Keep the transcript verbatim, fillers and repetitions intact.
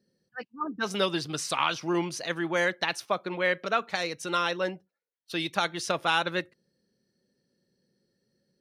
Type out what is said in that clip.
Like, no one doesn't know there's massage rooms everywhere. That's fucking weird. But okay, it's an island. So you talk yourself out of it.